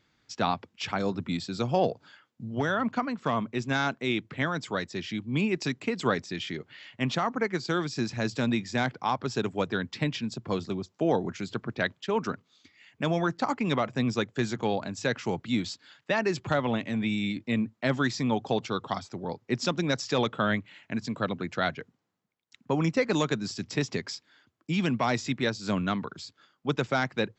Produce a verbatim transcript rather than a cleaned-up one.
stop child abuse as a whole. Where I'm coming from is not a parents' rights issue. Me, it's a kids' rights issue. And Child Protective Services has done the exact opposite of what their intention supposedly was for, which was to protect children. Now, when we're talking about things like physical and sexual abuse, that is prevalent in the in every single culture across the world. It's something that's still occurring, and it's incredibly tragic. But when you take a look at the statistics, even by C P S's own numbers, with the fact that